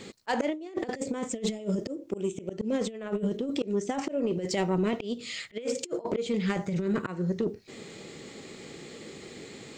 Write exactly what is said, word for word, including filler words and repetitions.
આ દરમિયાન અકસ્માત સર્જાયો હતો। પોલીસે વધુમાં જણાવ્યું હતું કે મુસાફરોને બચાવવા માટે રેસ્ક્યુ ઓપરેશન હાથ ધરવામાં આવ્યું હતું।